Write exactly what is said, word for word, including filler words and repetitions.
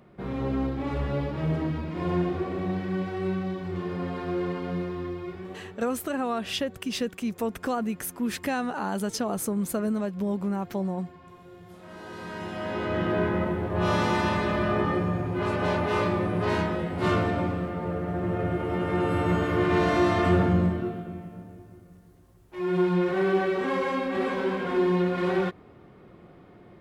Roztrhala všetky, všetky podklady k skúškam a začala som sa venovať blogu naplno.